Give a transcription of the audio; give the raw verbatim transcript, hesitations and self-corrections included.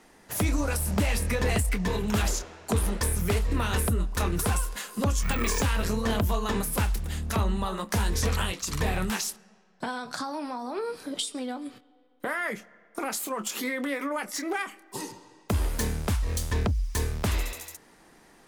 Фигурасы дәріскі рәскі болдым ғашық, көзім қысып ет маған сынып қалдым сасып. Ночқа мен шарғылы баламы сатып, қалың малым қанша айтшы бәрін ашып. Қалың малым үш миллион. Эй, рассрочкаға беріліп атсың ба?